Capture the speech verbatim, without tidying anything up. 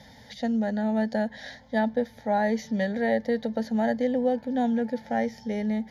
Section बना हुआ था जहाँ पे फ्राइज मिल रहे थे, तो बस हमारा दिल हुआ क्यों ना हम लोग के फ्राइज ले लें।